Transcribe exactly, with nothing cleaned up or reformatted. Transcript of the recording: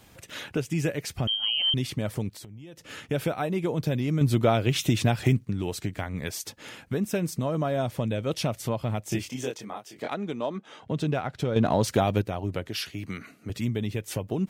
dass diese Expansion nicht mehr funktioniert, ja für einige Unternehmen sogar richtig nach hinten losgegangen ist. Vinzenz Neumeier von der Wirtschaftswoche hat sich dieser Thematik angenommen und in der aktuellen Ausgabe darüber geschrieben. Mit ihm bin ich jetzt verbunden.